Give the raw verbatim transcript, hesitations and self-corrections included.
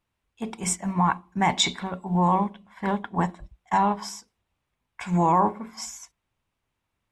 It is a ma- magical world filled with elves, dwarves